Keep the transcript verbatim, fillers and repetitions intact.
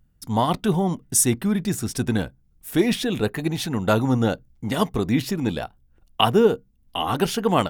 Smart home security സിസ്റ്റത്തിന് facial recognition ഉണ്ടാകുമെന്ന് ഞാൻ പ്രതീക്ഷിച്ചിരുന്നില്ല. അത് ആകർഷകമാണ്!